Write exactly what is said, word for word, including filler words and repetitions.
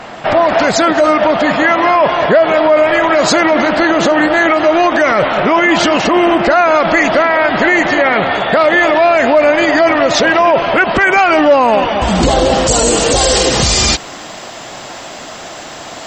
Poste cerca del poste izquierdo. Gana Guaraní uno a cero. Los destellos sobrinegro de Boca. Lo hizo su capitán Cristian Javier Báez. Guaraní gana uno a cero. Es penal el gol.